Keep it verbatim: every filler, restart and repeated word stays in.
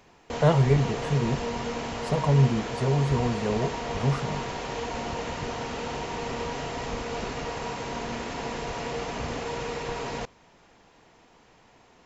un ruelle des Privés, cinquante-deux, zéro zéro zéro, Vaucheray.